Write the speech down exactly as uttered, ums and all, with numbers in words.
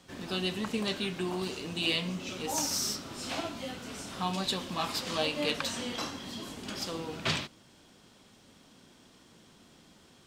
Because everything that you do in the end is how much of marks do I get. So